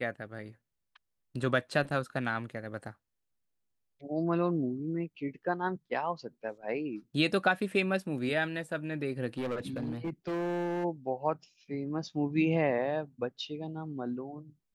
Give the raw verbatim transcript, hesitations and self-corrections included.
क्या था भाई? जो बच्चा था उसका नाम क्या था, बता। होम अलोन मूवी में किड का नाम क्या हो सकता है भाई? ये तो काफी फेमस मूवी है, हमने सबने देख रखी है बचपन में। ये तो बहुत फेमस मूवी है। बच्चे का नाम मलून।